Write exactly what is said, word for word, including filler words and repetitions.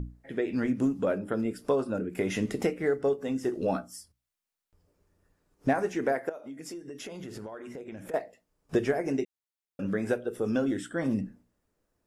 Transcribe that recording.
Activate and reboot button from the Expose notification to take care of both things at once. Now that you're back up, you can see that the changes have already taken effect. The drag and dig button brings up the familiar screen,